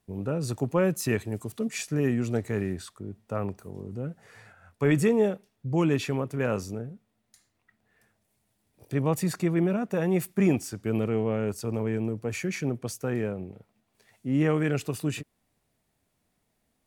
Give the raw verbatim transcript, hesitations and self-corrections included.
да, закупает технику, в том числе южнокорейскую, танковую. Да. Поведение более чем отвязное. Прибалтийские Эмираты, они в принципе нарываются на военную пощечину постоянно. И я уверен, что в случае